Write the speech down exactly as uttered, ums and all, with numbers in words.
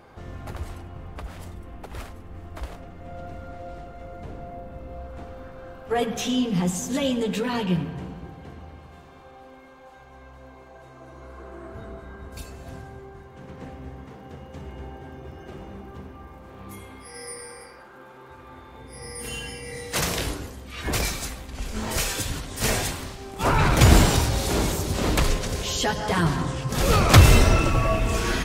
Red team has slain the dragon. Shut down.